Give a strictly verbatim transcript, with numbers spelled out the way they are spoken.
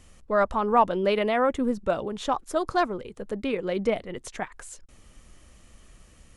Whereupon Robin laid an arrow to his bow and shot so cleverly that the deer lay dead in its tracks.